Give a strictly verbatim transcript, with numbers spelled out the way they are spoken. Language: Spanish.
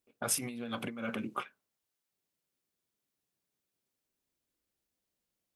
así mismo en la primera película.